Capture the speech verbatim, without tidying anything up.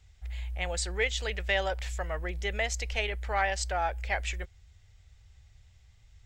and was originally developed from a redomesticated pariah stock captured in